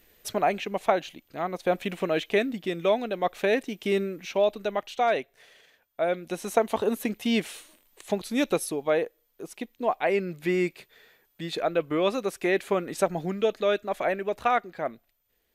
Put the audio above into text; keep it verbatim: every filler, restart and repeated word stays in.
dass man eigentlich immer falsch liegt. Ja? Und das werden viele von euch kennen, die gehen Long und der Markt fällt, die gehen Short und der Markt steigt. Ähm, das ist einfach instinktiv, funktioniert das so, weil es gibt nur einen Weg, wie ich an der Börse das Geld von, ich sag mal, hundert Leuten auf einen übertragen kann.